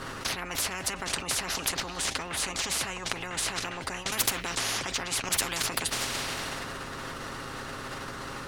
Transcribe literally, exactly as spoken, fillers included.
ცხრამეტ საათზე ბათუმის სახელმწიფო მუსიკალურ ცენტრში საიუბილეო საღამო გაიმართება. აჭარის მოსწავლე ახალგაზრდა